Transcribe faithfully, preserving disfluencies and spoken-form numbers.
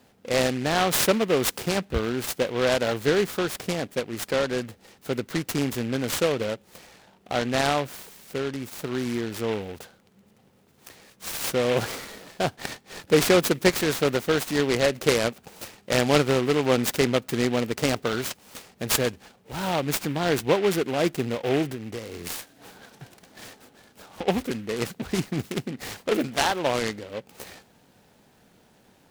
And now some of those campers that were at our very first camp that we started for the preteens in Minnesota are now thirty-three years old. So they showed some pictures for the first year we had camp, and one of the little ones came up to me, one of the campers, and said, "Wow, Mister Myers, what was it like in the olden days?" Olden days? What do you mean? It wasn't that long ago.